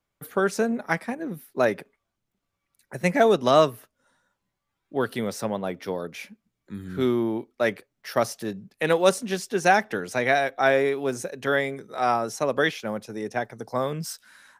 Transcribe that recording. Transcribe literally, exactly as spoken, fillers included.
person, I kind of like, I think I would love working with someone like George, mm-hmm. who like trusted, and it wasn't just as actors. Like I, I was during uh celebration, I went to the Attack of the Clones